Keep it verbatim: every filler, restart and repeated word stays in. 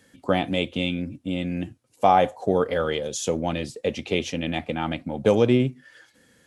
grant making in five core areas. So one is education and economic mobility.